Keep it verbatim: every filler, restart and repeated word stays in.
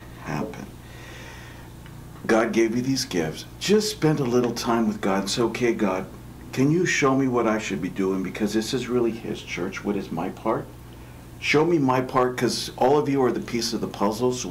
happen. God gave you these gifts. Just spend a little time with God and say, okay, God, can you show me what I should be doing? Because this is really His church. What is my part? Show me my part, because all of you are the piece of the puzzle. So